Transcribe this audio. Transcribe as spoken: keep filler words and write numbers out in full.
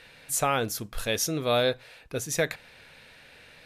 Zahlen zu pressen, weil das ist ja